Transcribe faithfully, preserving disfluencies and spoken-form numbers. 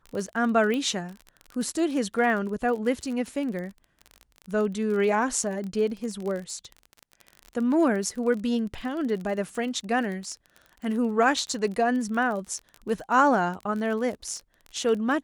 was Ambarisha, who stood his ground without lifting a finger, though Duryasa did his worst. The Moors, who were being pounded by the French gunners, and who rushed to the guns' mouths with Allah on their lips, showed much